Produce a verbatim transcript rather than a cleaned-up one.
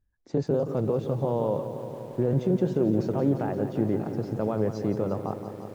其实很多时候人均就是五十到一百的距离啊，就是在外面吃一顿的话。